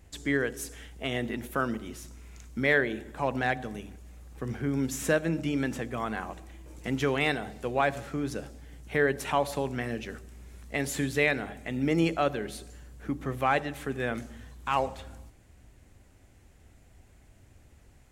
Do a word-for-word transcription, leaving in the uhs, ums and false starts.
spirits and infirmities. Mary, called Magdalene, from whom seven demons had gone out, and Joanna, the wife of Chuza, Herod's household manager, and Susanna, and many others who provided for them out